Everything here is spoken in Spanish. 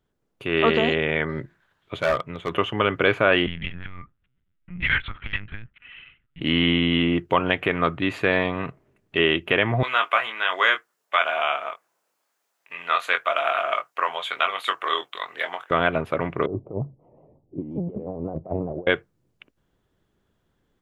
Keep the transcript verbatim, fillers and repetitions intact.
Ok. que, mm, o sea, nosotros somos la empresa y vienen diversos clientes y ponle que nos dicen, eh, queremos una página web para, no sé, para promocionar nuestro producto. Digamos que van a lanzar un producto y quieren una página web